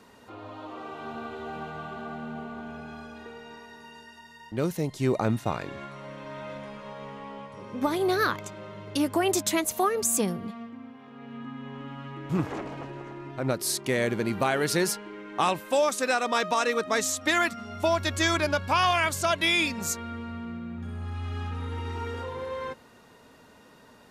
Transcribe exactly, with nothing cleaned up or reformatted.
No, thank you, I'm fine. Why not? You're going to transform soon. I'm not scared of any viruses. I'll force it out of my body with my spirit, fortitude, and the power of sardines!